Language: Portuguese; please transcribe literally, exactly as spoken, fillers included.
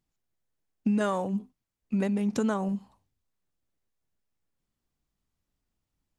Não. Memento não.